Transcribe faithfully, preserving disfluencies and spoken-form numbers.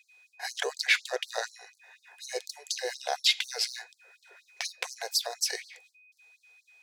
lohnt sich Sportwagen eine dunkle Landstraße, Tempo hundertzwanzig.